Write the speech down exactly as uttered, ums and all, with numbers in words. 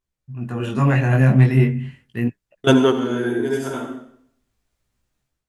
انت مش ضامن احنا هنعمل ايه، لان لأنه